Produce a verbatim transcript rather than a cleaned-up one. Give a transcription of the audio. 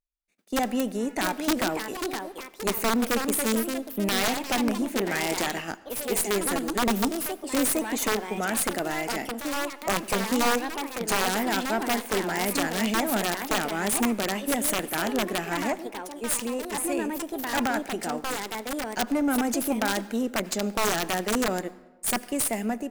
कि अब ये गीत आप ही गाओगे। ये फिल्म के किसी नायक पर नहीं फिल्माया जा रहा, इसलिए जरूरी नहीं कि इसे किशोर कुमार से गवाया जाए। और क्योंकि ये जलाल आका पर फिल्माया जाना है और आपकी आवाज में बड़ा ही असरदार लग रहा है, इसलिए इसे अब आप ही गाओगे। अपने मामा जी की बात भी पंचम को याद आ गई और सबकी सहमति